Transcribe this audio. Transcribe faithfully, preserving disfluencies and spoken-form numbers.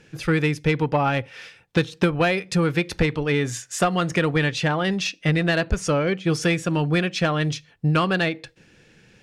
through these people by the the way to evict people is someone's going to win a challenge, and in that episode you'll see someone win a challenge, nominate